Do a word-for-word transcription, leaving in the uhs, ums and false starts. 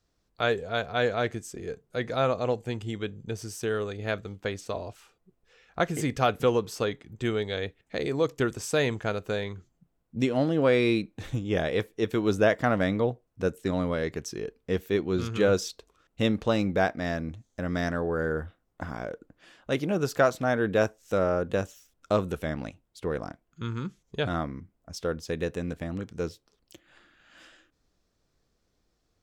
I, I, I could see it. Like I don't I don't think he would necessarily have them face off. I can see Todd Phillips like doing a hey look they're the same kind of thing. The only way, yeah, if if it was that kind of angle, that's the only way I could see it. If it was mm-hmm. just him playing Batman in a manner where, uh, like you know the Scott Snyder death uh, death of the family storyline. Mm-hmm. Yeah. Um, I started to say death in the family, but that's.